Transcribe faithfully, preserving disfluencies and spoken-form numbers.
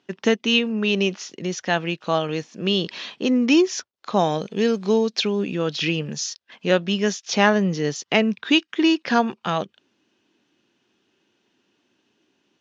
thirty minutes discovery call with me. In this call, we'll go through your dreams, your biggest challenges, and quickly come out